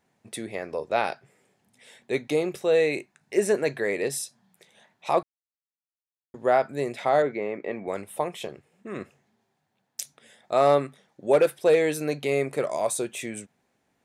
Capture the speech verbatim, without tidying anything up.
to handle that. The gameplay isn't the greatest. How can you wrap the entire game in one function? Hmm. Um, what if players in the game could also choose